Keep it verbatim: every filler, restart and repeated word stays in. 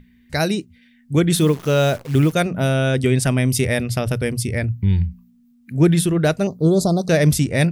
kali gue disuruh ke dulu kan uh, join sama M C N, salah satu M C N. Hmm. Gue disuruh datang lu sana ke M C N,